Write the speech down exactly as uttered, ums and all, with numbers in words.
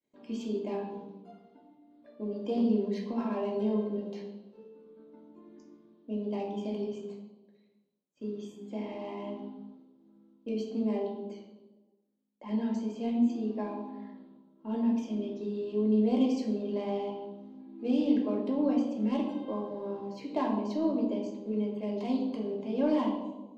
küsida, kuni tellimus kohale on jõudnud või midagi sellist, siis just nimelt tänase seansiga annaksimegi universumile veel kord uuesti märku oma südamesoovidest, kui need veel täitunud ei ole.